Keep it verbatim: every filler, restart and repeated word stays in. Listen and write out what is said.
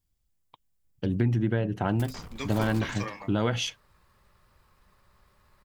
البنت دي بعدت عنك، بدون ده معناه ان حياتك فكر. كلها وحشة.